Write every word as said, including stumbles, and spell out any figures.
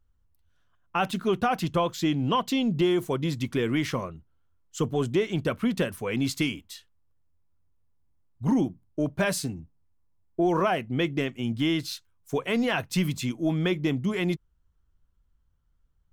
Article thirty tok say nothing dey for dis declaration suppose dey interpreted for any state, group or person or right make dem engage for any activity or make dem do any